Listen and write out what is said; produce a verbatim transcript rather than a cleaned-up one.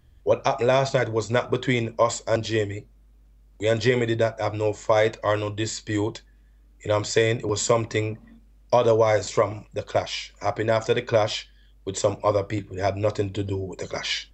What happened last night was not between us and Jamie. We and Jamie did not have no fight or no dispute. You know what I'm saying? It was something otherwise from the clash. Happened after the clash with some other people. It had nothing to do with the clash.